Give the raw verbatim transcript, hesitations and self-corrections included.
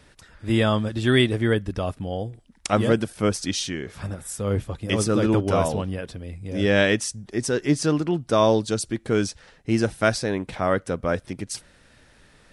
The um, did you read? Have you read the Darth Maul? I've yet? read the first issue. And that's so fucking. That it's was a like little the worst dull. one yet to me. Yeah. yeah, it's it's a it's a little dull just because he's a fascinating character, but I think it's